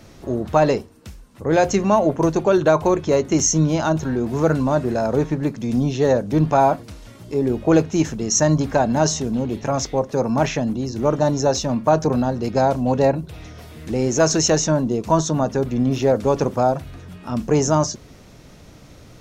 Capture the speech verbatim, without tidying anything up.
au palais. Relativement au protocole d'accord qui a été signé entre le gouvernement de la République du Niger d'une part et le collectif des syndicats nationaux de transporteurs marchandises, l'organisation patronale des gares modernes, les associations des consommateurs du Niger d'autre part, en présence